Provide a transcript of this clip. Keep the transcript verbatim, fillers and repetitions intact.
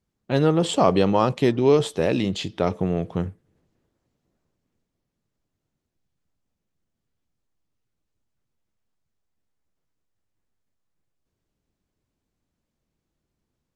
E non lo so, abbiamo anche due ostelli in città comunque.